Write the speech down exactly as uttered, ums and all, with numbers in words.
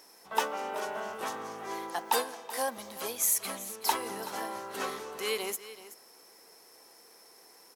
Un peu comme une vieille sculpture.